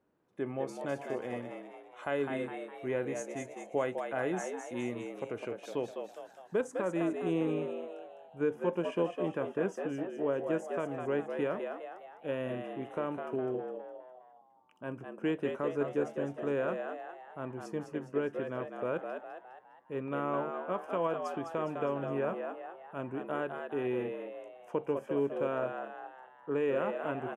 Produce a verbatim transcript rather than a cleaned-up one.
the most natural and highly realistic white eyes in Photoshop. So basically in the Photoshop interface, we are just coming right here and we come to and create a color adjustment layer, and we simply brighten up that. And now afterwards we come down here and we add a photo filter layer and we